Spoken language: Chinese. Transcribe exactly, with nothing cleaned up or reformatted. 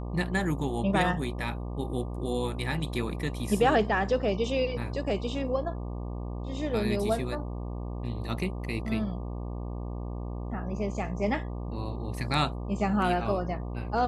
那那如果我不要回答，我我我，你好，你给我一个提示。你不要回答就可以继续、啊、就可以继续问了，继续轮流问。继续问。嗯 ，OK， 可以可以。嗯、好，你先想先啊。我我想到了。你想好了，跟我讲。啊